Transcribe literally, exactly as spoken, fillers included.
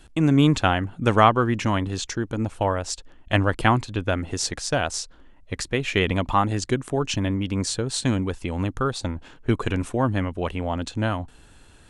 In the meantime, the robber rejoined his troop in the forest, and recounted to them his success, expatiating upon his good fortune in meeting so soon with the only person who could inform him of what he wanted to know.